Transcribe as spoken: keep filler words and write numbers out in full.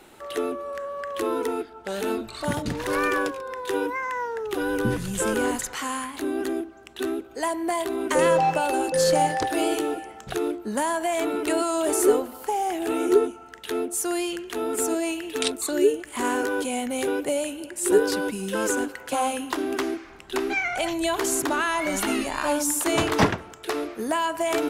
Easy as pie, lemon, apple or cherry. Loving you is so very sweet, sweet, sweet. How can it be such a piece of cake? And your smile is the icing. Loving